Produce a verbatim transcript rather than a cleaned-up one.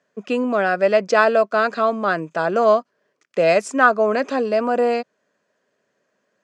Banking मळावेल्या ज्या लोकांक हांव मानतालों तेच नागवणे थाल्ले मरे.